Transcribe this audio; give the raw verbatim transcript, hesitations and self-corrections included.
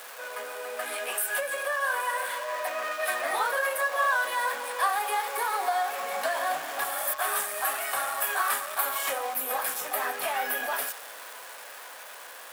Show me what you got, tell me what